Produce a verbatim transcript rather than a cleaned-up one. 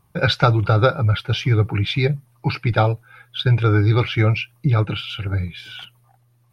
Està dotada amb estació de policia, hospital, centre de diversions i altres serveis.